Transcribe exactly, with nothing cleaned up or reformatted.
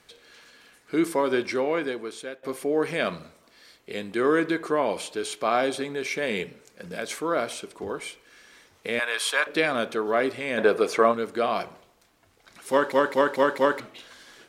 who for the joy that was set before him endured the cross, despising the shame, and that's for us, of course, and is set down at the right hand of the throne of God. For, for, for, for, for,